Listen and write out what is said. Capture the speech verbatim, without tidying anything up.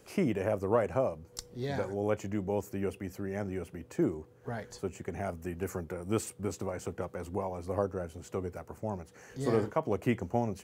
key to have the right hub. Yeah. That will let you do both the U S B three and the U S B two. Right. So that you can have the different, uh, this, this device hooked up as well as the hard drives and still get that performance. Yeah. So there's a couple of key components